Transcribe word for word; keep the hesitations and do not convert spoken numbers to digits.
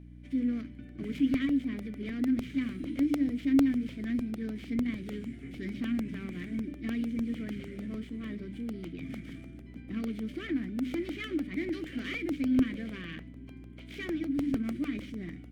就是说我去压一下就不要那么像，但是像那样就前段时间就声带就损伤了，你知道吧？然后医生就说你以后说话的时候注意一点，然后我就算了，你像就像吧，反正都可爱的声音嘛，对吧？像又不是什么坏事。